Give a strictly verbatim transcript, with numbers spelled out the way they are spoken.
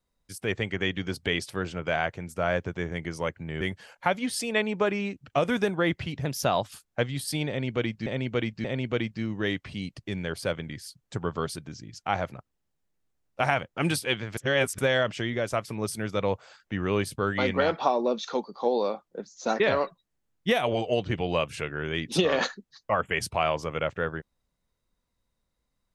they think they do this based version of the Atkins diet that they think is like new. Have you seen anybody other than Ray Peat himself? Have you seen anybody do anybody do anybody do Ray Peat in their seventies to reverse a disease? I have not. I haven't. I'm just if, if it's there, I'm sure you guys have some listeners that'll be really spurgy. My and grandpa not... loves Coca-Cola. If does that yeah. count? Yeah, well, old people love sugar. They eat yeah. star face piles of it after every.